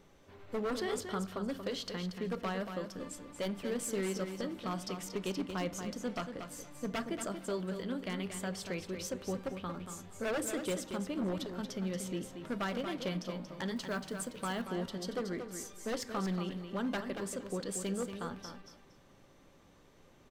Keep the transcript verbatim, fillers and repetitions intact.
The water is pumped from the fish tank through the biofilters, then through a series of thin plastic spaghetti pipes into the buckets. The buckets are filled with inorganic substrate which support the plants. Growers suggest pumping water continuously, providing a gentle, uninterrupted supply of water to the roots. Most commonly, one bucket will support a single plant.